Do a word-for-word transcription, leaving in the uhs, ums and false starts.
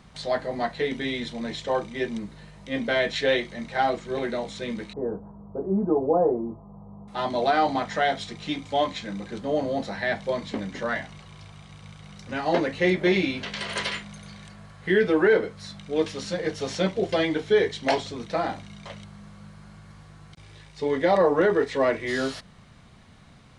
It's like on my K Bs when they start getting in bad shape and cows really don't seem to care. But either way, I'm allowing my traps to keep functioning because no one wants a half functioning trap. Now on the K B, here are the rivets. Well, it's a, it's a simple thing to fix most of the time. So we got our rivets right here.